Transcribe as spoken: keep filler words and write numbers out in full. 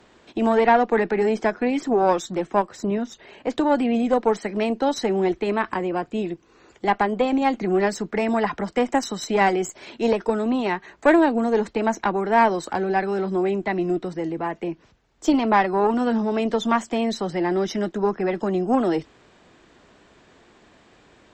y moderado por el periodista Chris Walsh de Fox News, estuvo dividido por segmentos según el tema a debatir. La pandemia, el Tribunal Supremo, las protestas sociales y la economía fueron algunos de los temas abordados a lo largo de los noventa minutos del debate. Sin embargo, uno de los momentos más tensos de la noche no tuvo que ver con ninguno de estos.